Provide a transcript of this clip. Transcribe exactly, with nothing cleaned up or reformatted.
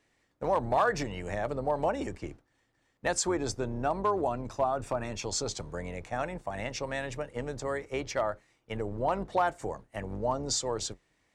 The more margin you have and the more money you keep. NetSuite is the number one cloud financial system, bringing accounting, financial management, inventory, H R into one platform and one source of